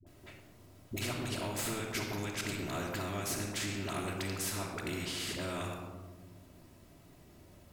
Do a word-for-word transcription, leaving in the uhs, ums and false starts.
Ich habe mich auch für Djokovic gegen Alcaraz entschieden, allerdings habe ich äh,